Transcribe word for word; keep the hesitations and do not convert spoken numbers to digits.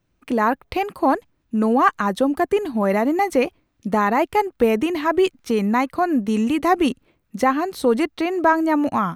Clerk ᱴᱷᱮᱱ ᱠᱷᱚᱱ ᱱᱚᱶᱟ ᱟᱸᱡᱚᱢ ᱠᱟᱛᱮᱧ ᱦᱚᱭᱨᱟᱱ ᱮᱱᱟ ᱡᱮ ᱫᱟᱨᱟᱭᱠᱟᱱ ᱯᱮ ᱫᱤᱱ ᱦᱟᱹᱵᱤᱡ ᱪᱮᱱᱱᱟᱭ ᱠᱷᱚᱱ ᱫᱤᱞᱞᱤ ᱫᱷᱟᱹᱵᱤᱡ ᱡᱟᱦᱟᱱ ᱥᱚᱡᱷᱽᱦᱮ ᱴᱨᱮᱱ ᱵᱟᱝ ᱧᱟᱢᱚᱜᱼᱟ ᱾